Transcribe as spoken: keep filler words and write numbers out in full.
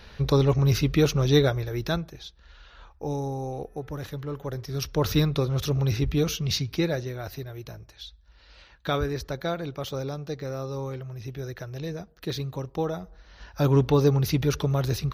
En todos los municipios no llega a mil habitantes. O, o, por ejemplo, el cuarenta y dos por ciento de nuestros municipios ni siquiera llega a cien habitantes. Cabe destacar el paso adelante que ha dado el municipio de Candeleda, que se incorpora al grupo de municipios con más de cinco